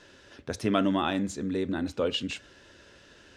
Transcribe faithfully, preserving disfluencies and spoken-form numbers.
das Thema Nummer eins im Leben eines Deutschen.